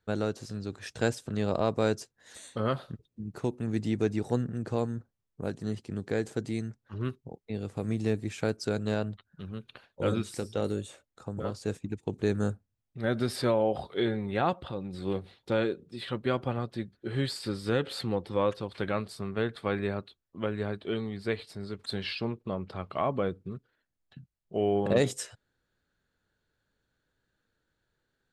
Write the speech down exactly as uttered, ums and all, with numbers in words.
weil Leute sind so gestresst von ihrer Arbeit, Aha. müssen gucken, wie die über die Runden kommen, weil die nicht genug Geld verdienen, Mhm. um ihre Familie gescheit zu ernähren. Mhm. Ja, Und ich glaube, das, dadurch kommen auch ja. sehr viele Probleme. Ja, das ist ja auch in Japan so. Da, ich glaube, Japan hat die höchste Selbstmordrate auf der ganzen Welt, weil die hat, weil die halt irgendwie sechzehn, siebzehn Stunden am Tag arbeiten. Und Echt?